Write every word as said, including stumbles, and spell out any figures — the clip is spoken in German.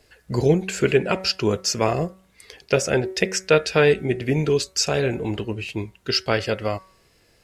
Grund für den Absturz war, dass eine Textdatei mit Windows-Zeilenumbrüchen gespeichert war.